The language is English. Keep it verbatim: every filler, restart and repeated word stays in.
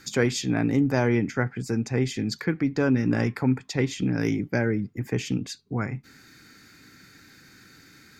demonstration and invariant representations could be done in a computationally very efficient way.